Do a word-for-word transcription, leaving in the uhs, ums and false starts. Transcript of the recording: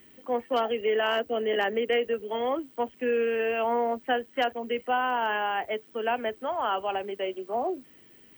Quand ils sont arrivés là, qu'on ait la médaille de bronze, je pense qu'on ne s'y attendait pas à être là maintenant, à avoir la médaille de bronze.